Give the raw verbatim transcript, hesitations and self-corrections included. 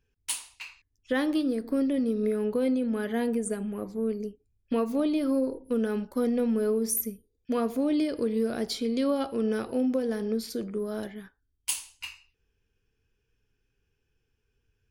Rangi nyekundu ni miongoni mwa rangi za mwavuli. Mwavuli huu una mkono mweusi. Mwavuli ulioachiliwa una umbo la nusu duara.